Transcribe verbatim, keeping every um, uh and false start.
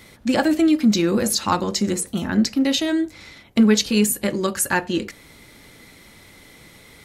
The other thing you can do is toggle to this and condition, in which case it looks at the